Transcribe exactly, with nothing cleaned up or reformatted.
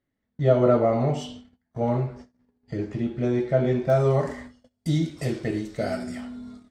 Y ahora vamos con el triple de calentador y el pericardio.